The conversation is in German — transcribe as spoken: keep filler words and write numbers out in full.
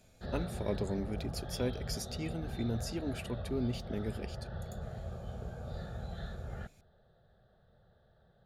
Anforderungen wird die zurzeit existierende Finanzierungsstruktur nicht mehr gerecht.